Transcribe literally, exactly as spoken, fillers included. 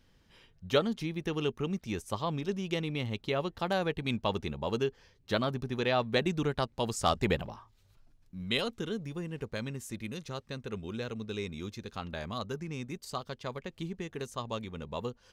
ජන ජීවිතවල ප්‍රමිතිය සහ මිලදී ගැනීමේ හැකියාව කඩා වැටෙමින් පවතින බවද ජනාධිපතිවරයා වැඩිදුරටත් පවසා තිබෙනවා. මේ අතර දිවයිනට පැමිණ සිටින ජාත්‍යන්තර මුල්‍ය අරමුදලේ නියෝජිත කණ්ඩායම අද දිනේදීත් සාකච්ඡාවට කිහිපයකට සහභාගී වන බව